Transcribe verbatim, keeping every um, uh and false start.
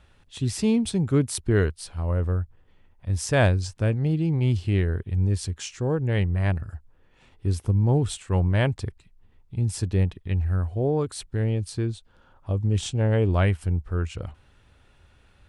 She seems in good spirits, however, and says that meeting me here in this extraordinary manner is the most romantic incident in her whole experiences of missionary life in Persia.